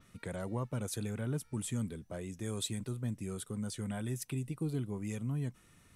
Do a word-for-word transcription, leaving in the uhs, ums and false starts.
Nicaragua para celebrar la expulsión del país de doscientos veintidós connacionales críticos del gobierno y